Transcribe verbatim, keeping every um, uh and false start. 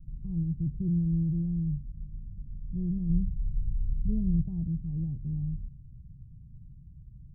อ่านหนังสือพิมพ์วันนี้หรือยังรู้ไหมเรื่องมันกลายเป็นข่าวใหญ่ไปแล้ว